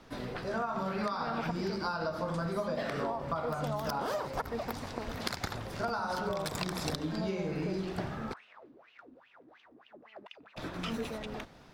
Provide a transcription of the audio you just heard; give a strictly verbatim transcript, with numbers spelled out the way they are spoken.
Eravamo arrivati alla forma di governo parlamentare. Tra l'altro, notizia di ieri